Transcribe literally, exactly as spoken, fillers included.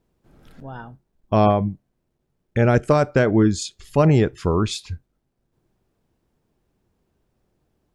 Wow. Um, and I thought that was funny at first.